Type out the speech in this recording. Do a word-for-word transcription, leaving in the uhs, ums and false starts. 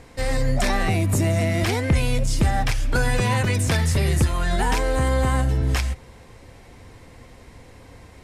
And I didn't need ya, but every touch is ooh la la la.